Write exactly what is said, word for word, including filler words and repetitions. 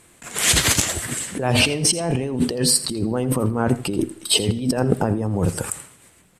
La agencia Reuters llegó a informar que Sheridan había muerto.